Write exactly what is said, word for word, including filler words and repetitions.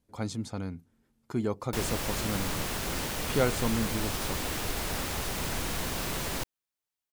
관심사는 그 역학에서 벗어나는 것, 피할 수 없는 유혹성.